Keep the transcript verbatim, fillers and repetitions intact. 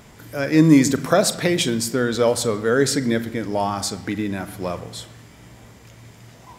Uh, in these depressed patients, there is also a very significant loss of B D N F levels.